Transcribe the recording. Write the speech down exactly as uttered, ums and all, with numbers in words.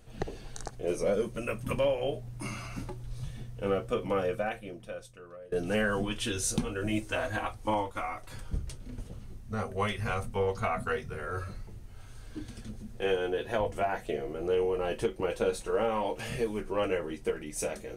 is I opened up the bowl and I put my vacuum tester right in there, which is underneath that half ball cock, that white half ball cock right there, and it held vacuum. And then when I took my tester out, it would run every thirty seconds.